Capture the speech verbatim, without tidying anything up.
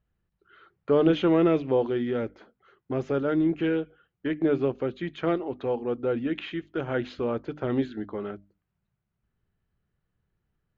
دانش من از واقعیت، مثلا اینکه یک نظافتچی چند اتاق را در یک شیفت هشت ساعته تمیز می‌کند.